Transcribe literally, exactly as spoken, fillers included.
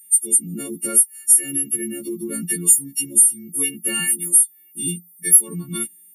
cosmonautas se han entrenado durante los últimos cincuenta años y, de forma más